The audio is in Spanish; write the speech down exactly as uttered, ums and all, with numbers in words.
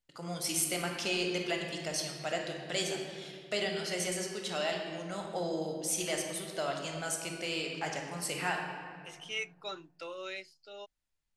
como un sistema que, de planificación para tu empresa, pero no sé si has escuchado de alguno o si le has consultado a alguien más que te haya aconsejado. Es que con todo esto